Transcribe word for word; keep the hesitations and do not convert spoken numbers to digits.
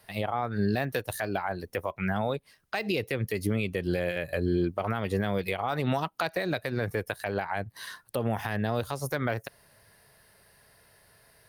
إيران لن تتخلى عن الاتفاق النووي. قد يتم تجميد البرنامج النووي الإيراني مؤقتا، لكن لن تتخلى عن طموحها النووي، خاصة بعد